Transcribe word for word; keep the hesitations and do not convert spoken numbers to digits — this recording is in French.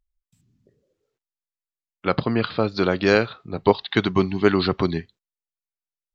La première phase de la guerre n'apporte que de bonnes nouvelles aux Japonais.